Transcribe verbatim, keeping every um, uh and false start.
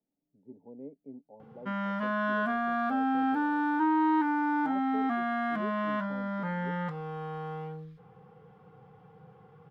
जिन्होंने इन ऑनलाइन